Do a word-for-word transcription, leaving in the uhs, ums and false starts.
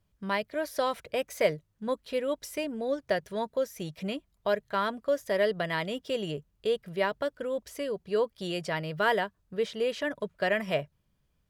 Microsoft Excel मुख्य रूप से मूल तत्वों को सीखने और काम को सरल बनाने के लिए एक व्यापक रूप से उपयोग किए जाने वाला विश्लेषण उपकरण है।